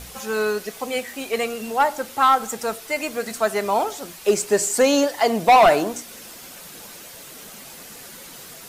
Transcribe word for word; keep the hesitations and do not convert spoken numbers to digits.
Je, des premiers écrits, Ellen White parle de cette œuvre terrible du troisième ange. It's the seal and bind